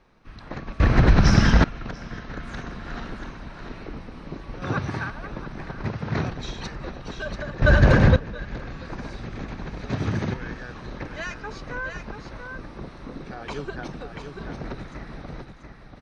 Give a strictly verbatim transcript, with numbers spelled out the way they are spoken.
Ja, Kasia. Kaziuka, Kaziuka.